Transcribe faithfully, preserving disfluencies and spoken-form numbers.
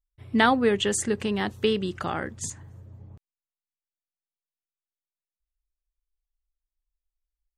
Now we're just looking at baby cards.